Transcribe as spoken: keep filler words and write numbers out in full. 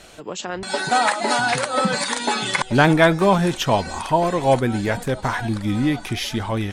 باشند. لنگرگاه چابهار قابلیت پهلوگیری کشتی‌های